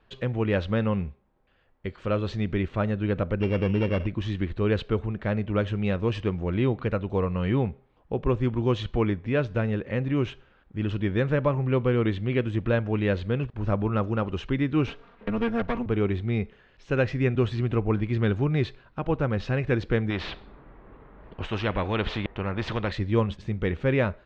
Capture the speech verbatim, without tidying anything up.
εμβολιασμένων, εκφράζοντας την υπερηφάνεια του για τα πέντε εκατομμύρια κατοίκους της Βικτόριας που έχουν κάνει τουλάχιστον μία δόση του εμβολίου κατά του κορονοϊού. Ο πρωθυπουργός της πολιτείας, Ντάνιελ Έντριους, δήλωσε ότι δεν θα υπάρχουν πλέον περιορισμοί για τους διπλά εμβολιασμένους που θα μπορούν να βγουν από το σπίτι τους, ενώ δεν θα υπάρχουν περιορισμοί στα ταξίδια εντός της Μητροπολιτικής Μελβούρνης από τα μεσάνυχτα της Πέμπτης. Ωστόσο, η απαγόρευση των αντίστοιχων ταξιδιών στην περιφέρεια